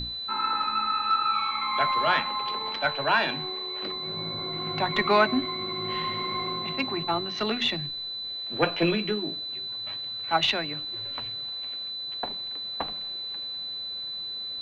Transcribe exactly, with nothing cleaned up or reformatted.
Doctor Ryan. Doctor Ryan. Doctor Gordon, I think we found the solution. What can we do? I'll show you.